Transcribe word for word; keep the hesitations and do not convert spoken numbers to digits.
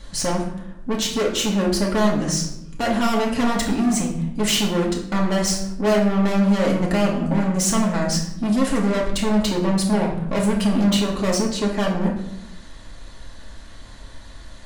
So, which yet she hopes are groundless. But however, it cannot be easy, if she would, unless, while you remain here in the garden or in the summer house, you give her the opportunity once more of looking into your closet, your cabinet,